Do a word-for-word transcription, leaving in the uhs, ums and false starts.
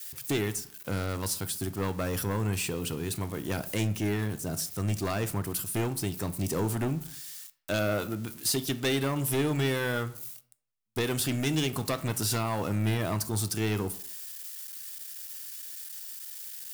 verteerd. Uh, wat straks natuurlijk wel bij een gewone show zo is. Maar ja, één keer, het is dan niet live, maar het wordt gefilmd en je kan het niet overdoen. Uh, zit je, ben je dan veel meer... Ben je dan misschien minder in contact met de zaal en meer aan het concentreren op